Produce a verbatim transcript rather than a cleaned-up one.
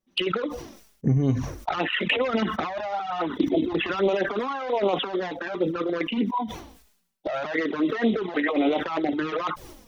chicos. Uh-huh. Así que bueno, ahora funcionando esto nuevo, nosotros como pelota, como equipo, la verdad que contento porque bueno, ya estábamos medio bajo